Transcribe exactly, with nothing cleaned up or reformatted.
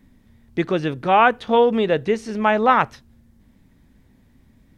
Because if God told me that this is my lot,